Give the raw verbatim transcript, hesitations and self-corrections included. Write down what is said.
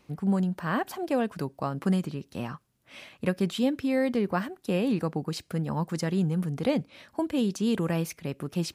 굿모닝 팝 삼 개월 구독권 보내드릴게요. 이렇게 지엠피어들과 함께 읽어보고 싶은 영어 구절이 있는 분들은 홈페이지 로라의 스크랩북 게시판